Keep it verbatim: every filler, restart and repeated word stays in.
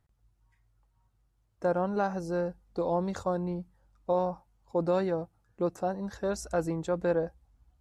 در آن لحظه دعا میخوانی: آه خدایا لطفاً این خرس از اینجا بره.